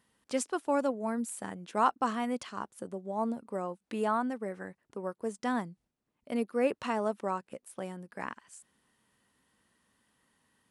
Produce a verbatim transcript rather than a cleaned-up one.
Just before the warm sun dropped behind the tops of the walnut grove beyond the river, the work was done, and a great pile of rockets lay on the grass.